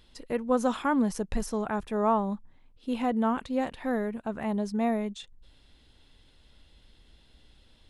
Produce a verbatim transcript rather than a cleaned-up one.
It was a harmless epistle after all. He had not yet heard of Anna's marriage.